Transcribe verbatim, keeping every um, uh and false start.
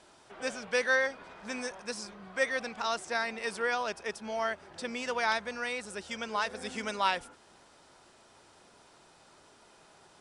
This is bigger than the, this is bigger than Palestine, Israel. It's it's more, to me, the way I've been raised as a human life is a human life.